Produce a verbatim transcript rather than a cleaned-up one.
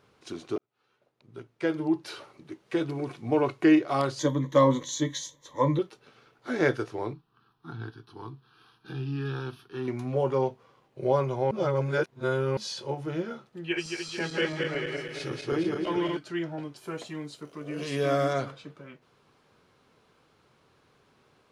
Dus de, de Kenwood, the Kenwood Model K R seventy-six hundred. I had that one. I had that one. And you have a Model one hundred. That's over here. Yeah, yeah, yeah. Champagne. Champagne. Only the three hundred first units were produced. Yeah. Champagne.